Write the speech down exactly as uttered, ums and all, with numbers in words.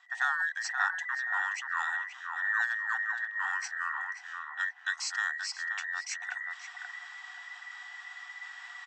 extends to